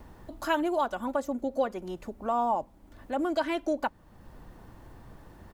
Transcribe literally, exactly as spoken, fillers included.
ทุกครั้งที่กูออกจากห้องประชุมกูโกรธอย่างนี้ทุกรอบแล้วมึงก็ให้กูกลับ